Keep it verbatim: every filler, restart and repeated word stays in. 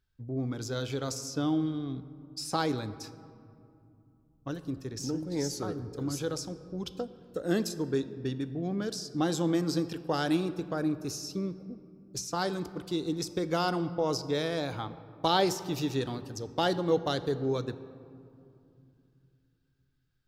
Boomers é a geração silent. Olha que interessante. Não conheço. Silent. É uma geração curta, antes do Baby Boomers, mais ou menos entre quarenta e quarenta e cinco. É silent porque eles pegaram pós-guerra, pais que viveram, quer dizer, o pai do meu pai pegou a